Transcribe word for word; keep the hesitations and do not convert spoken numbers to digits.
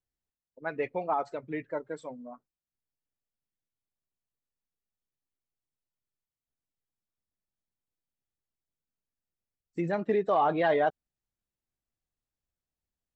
मैं देखूंगा, आज कंप्लीट करके सोऊंगा। सीजन थ्री तो आ गया यार।